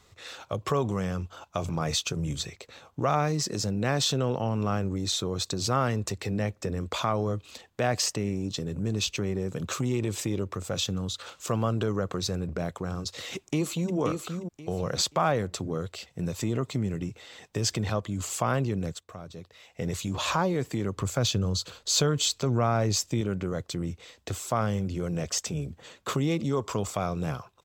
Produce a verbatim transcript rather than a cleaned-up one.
a program of Maestro Music. Rise is a national online resource designed to connect and empower backstage and administrative and creative theater professionals from underrepresented backgrounds. If you work if you, if or aspire to work in the theater community, this can help you find your next project. And if you hire theater professionals, search the Rise Theater Directory to find your next team. Create your profile now